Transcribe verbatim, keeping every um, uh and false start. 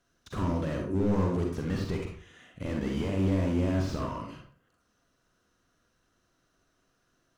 called At War with the Mystic and the Yeah Yeah Yeah song.